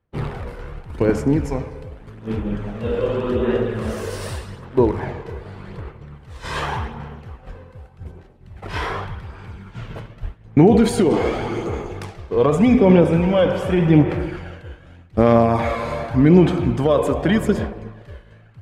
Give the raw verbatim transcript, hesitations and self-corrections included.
Поясниця. Добре. Ну вот и все. Разминка у меня занимает в среднем э, минут двадцать-тридцать.